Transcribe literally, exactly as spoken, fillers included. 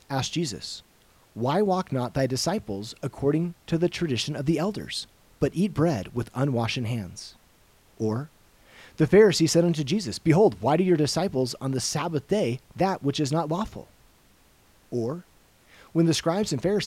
asked Jesus, "Why walk not thy disciples according to the tradition of the elders, but eat bread with unwashen hands?" Or, the Pharisee said unto Jesus, "Behold, why do your disciples on the Sabbath day that which is not lawful?" Or, when the scribes and Pharisees